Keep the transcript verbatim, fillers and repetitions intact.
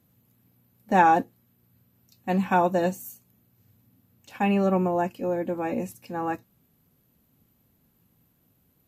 that and how this tiny little molecular device can elect